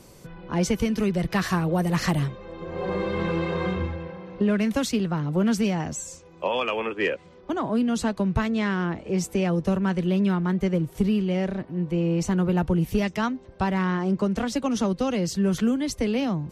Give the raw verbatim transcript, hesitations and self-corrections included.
a ese centro Ibercaja Guadalajara. Lorenzo Silva, buenos días. Hola, buenos días. Bueno, hoy nos acompaña este autor madrileño amante del thriller, de esa novela policíaca, para encontrarse con los autores. Los lunes te leo.